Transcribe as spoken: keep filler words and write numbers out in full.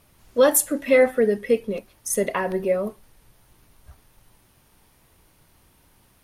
"Let's prepare for the picnic," said Abigail.